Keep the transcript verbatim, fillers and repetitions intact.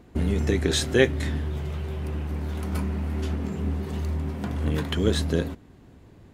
And you take a stick and you twist it